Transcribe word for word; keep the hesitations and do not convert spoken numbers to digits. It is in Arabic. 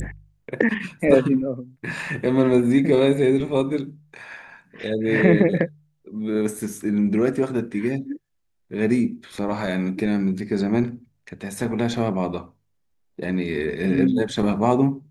يا دين أمي. اما المزيكا بقى يا سيدي الفاضل يعني. بس الس- دلوقتي واخدة اتجاه غريب بصراحة. يعني يمكن المزيكا زمان كانت تحسها كلها شبه بعضها. يعني ال- الراب أمم. شبه بعضه.